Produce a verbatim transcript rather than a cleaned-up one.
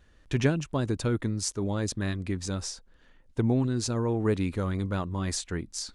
To judge by the tokens the wise man gives us, the mourners are already going about my streets.